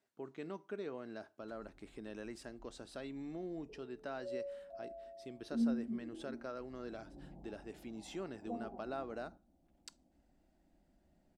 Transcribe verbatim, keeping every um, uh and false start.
porque no creo en las palabras que generalizan cosas. Hay mucho detalle. Hay, si empezás a desmenuzar cada una de las, de las definiciones de una palabra,